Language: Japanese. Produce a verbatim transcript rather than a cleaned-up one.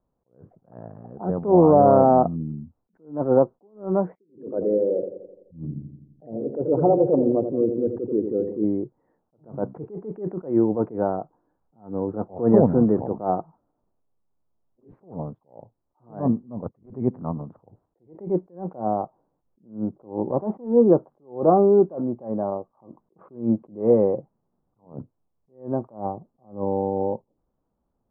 あとは、うん、なんか学校のナフシとかで、うんえー、花子さんも今そのうちの一つでしょうし、なんかテケテケとかいうお化けがあの学校には住んでるとか。そうなんですか。はい。な、なんかテケテケって何なんですか。テケテケってなんか、うんと私のイメージだとオランウータンみたいな雰囲気で、はい、でなんかあの